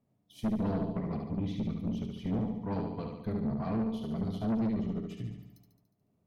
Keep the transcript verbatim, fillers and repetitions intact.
Si plou per la Puríssima Concepció, plou per Carnaval, Setmana Santa i Resurrecció.